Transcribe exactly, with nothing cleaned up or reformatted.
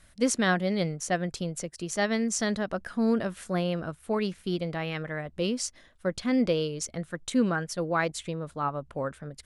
This mountain, in seventeen sixty-seven, sent up a cone of flame of forty feet in diameter at base. For ten days and for two months, a wide stream of lava poured from its